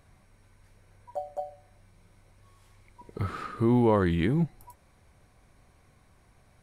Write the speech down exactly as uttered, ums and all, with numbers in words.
Who are you?